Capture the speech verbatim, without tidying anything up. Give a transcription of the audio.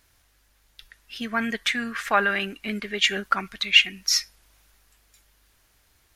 He won the two following individual competitions.